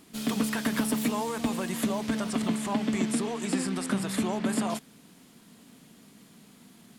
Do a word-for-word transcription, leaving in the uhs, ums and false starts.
Du bist gar kein krasser Flow-Rapper, weil die Flow-Patterns auf nem Phone-Beat so easy sind, das kann selbst Flow besser auf